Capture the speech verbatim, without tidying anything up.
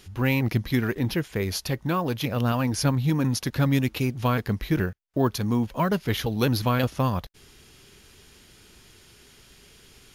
brain-computer interface technology allowing some humans to communicate via computer, or to move artificial limbs via thought.